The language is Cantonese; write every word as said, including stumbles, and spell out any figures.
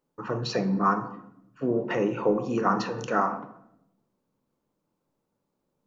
瞓成晚，護皮好易冷親㗎